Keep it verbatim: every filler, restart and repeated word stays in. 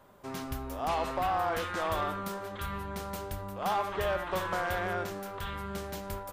I'll buy a gun. I'll get the man.